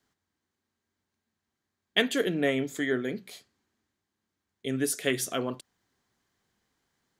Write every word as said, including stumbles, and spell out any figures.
Enter a name for your link. In this case, I want